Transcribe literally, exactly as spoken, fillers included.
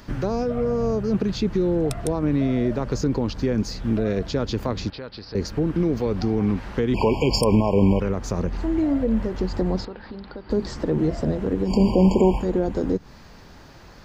Dar, în principiu, oamenii, dacă sunt conștienți de ceea ce fac și ceea ce se expun, nu văd un pericol extraordinar în relaxare. Sunt binevenite aceste măsuri, fiindcă toți trebuie să ne pregătim pentru o perioadă de